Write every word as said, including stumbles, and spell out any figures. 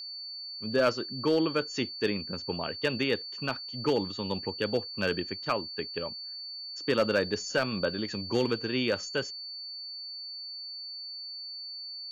Det är alltså, golvet sitter inte ens på marken. Det är ett knackgolv som de plockar bort när det blir för kallt, tycker de. Spelade där i december. Det är liksom, golvet restes